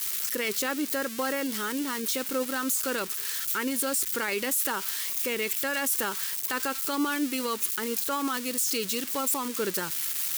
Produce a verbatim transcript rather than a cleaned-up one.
स्क्रॅचा भितर बरे ल्हान ल्हानशे प्रोग्राम्स करप आनी जो स्प्रायड आसता कॅरेक्टर आसता ताका कमांड दिवप आनी तो मागीर स्टेजीर परफॉर्म करता.